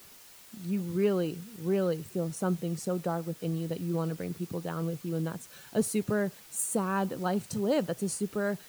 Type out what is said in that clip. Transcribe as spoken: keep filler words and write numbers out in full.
you really, really feel something so dark within you that you want to bring people down with you. And that's a super sad life to live. That's a super